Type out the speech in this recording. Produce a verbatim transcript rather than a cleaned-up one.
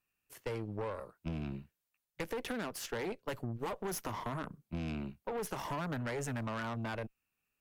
they were. Mm. If they turn out straight, like, what was the harm? Mm. What was the harm in raising them around that